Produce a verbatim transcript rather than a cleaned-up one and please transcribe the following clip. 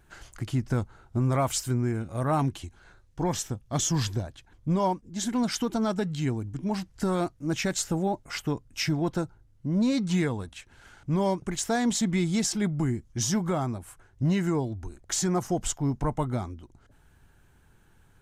какие-то нравственные рамки, просто осуждать. Но действительно что-то надо делать. Быть может, начать с того, что чего-то не делать. Но представим себе, если бы Зюганов не вел бы ксенофобскую пропаганду,